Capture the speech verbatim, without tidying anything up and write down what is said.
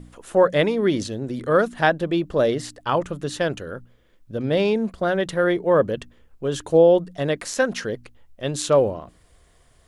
for any reason the Earth had to be placed out of the center, the main planetary orbit was called an eccentric, and so on.